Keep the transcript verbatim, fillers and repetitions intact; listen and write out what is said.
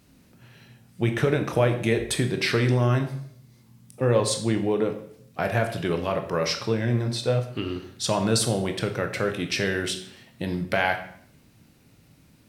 We couldn't quite get to the tree line, or else we would have, I'd have to do a lot of brush clearing and stuff. Mm-hmm. So on this one, we took our turkey chairs and back